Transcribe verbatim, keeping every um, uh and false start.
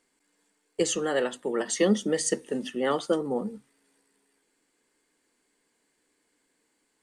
És una de les poblacions més septentrionals del món.